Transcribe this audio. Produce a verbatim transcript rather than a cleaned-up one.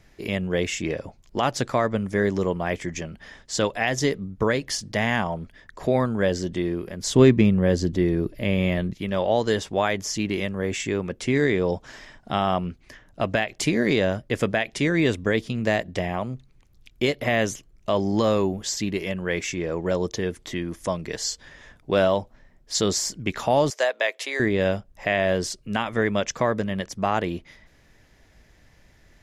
in ratio. Lots of carbon, very little nitrogen. So as it breaks down corn residue and soybean residue and, you know, all this wide C to N ratio material, um, a bacteria, if a bacteria is breaking that down, it has a low C to N ratio relative to fungus. Well, so because that bacteria has not very much carbon in its body,